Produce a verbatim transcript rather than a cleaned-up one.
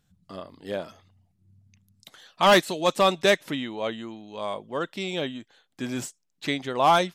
Um, yeah. All right. So what's on deck for you? Are you uh, working? Are you? Did this change your life?